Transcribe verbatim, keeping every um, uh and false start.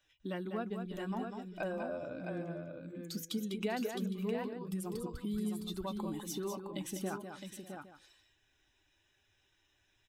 La loi, bien évidemment, euh, euh, tout ce qui est légal au niveau des entreprises, du droit commercial, et cetera et cetera